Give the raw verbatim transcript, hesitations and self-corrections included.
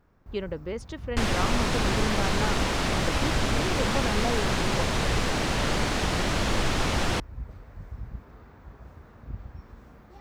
என்னோட best friend Ram மட்டும் இருந்தான்னா அந்த பீச் ரொம்ப நல்லா இருந்துச்சு.